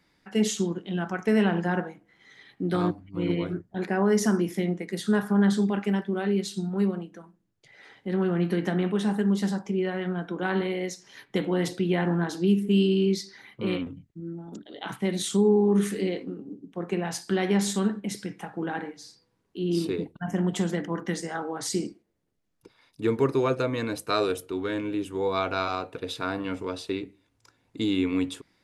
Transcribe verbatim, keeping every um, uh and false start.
parte sur, en la parte del Algarve, Ah, muy donde guay. al Cabo de San Vicente, que es una zona, es un parque natural y es muy bonito. Es muy bonito y también puedes hacer muchas actividades naturales, te puedes pillar unas bicis, eh, Mm, mm, hacer surf, eh, porque las playas son espectaculares y se pueden sí. hacer muchos deportes de agua, sí. Yo en Portugal también he estado, estuve en Lisboa ahora tres años o así, y muy chulo.